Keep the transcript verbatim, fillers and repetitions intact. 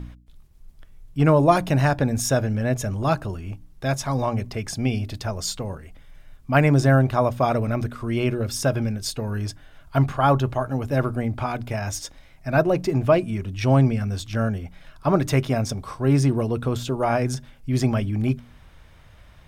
You know, a lot can happen in seven minutes, and luckily, that's how long it takes me to tell a story. My name is Aaron Califato, and I'm the creator of seven minute Stories. I'm proud to partner with Evergreen Podcasts, and I'd like to invite you to join me on this journey. I'm going to take you on some crazy roller coaster rides using my unique